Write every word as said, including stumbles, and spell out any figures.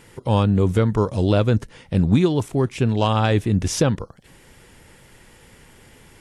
on November eleventh and Wheel of Fortune Live in December.